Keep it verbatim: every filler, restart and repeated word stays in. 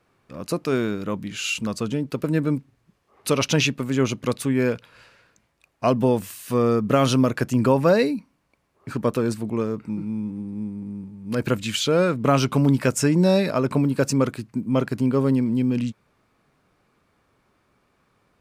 A co ty robisz na co dzień? To pewnie bym coraz częściej powiedział, że pracuję albo w branży marketingowej, chyba to jest w ogóle mm, najprawdziwsze, w branży komunikacyjnej, ale komunikacji market- marketingowej nie, nie mylić